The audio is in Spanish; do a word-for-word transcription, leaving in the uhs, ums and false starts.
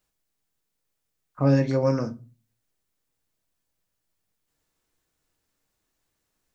Joder, qué bueno.